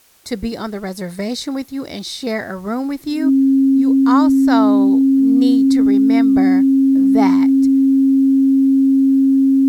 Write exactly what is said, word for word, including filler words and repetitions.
to be on the reservation with you and share a room with you, you also need to remember that